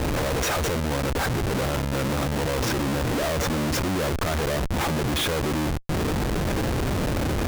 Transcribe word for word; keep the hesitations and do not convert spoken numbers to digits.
إسعاد عنوان تحدث الآن مع مراسلنا في العاصمة المصرية القاهرة محمد الشاذلي.